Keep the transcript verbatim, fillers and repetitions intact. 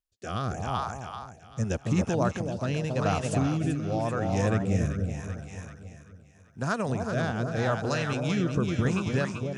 die. And the people are complaining about food and water yet again. Not only that, they are blaming you for bringing them